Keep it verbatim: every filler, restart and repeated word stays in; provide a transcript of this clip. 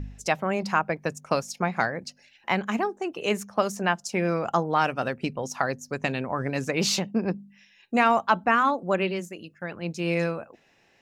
It's definitely a topic that's close to my heart, and I don't think is close enough to a lot of other people's hearts within an organization. Now, about what it is that you currently do,